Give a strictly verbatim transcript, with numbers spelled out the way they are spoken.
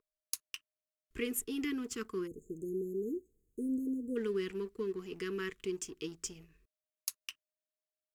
Prince Indah nochako wer higa mane? Indah nogolo wer mokwongo higa mar twenty eighteen.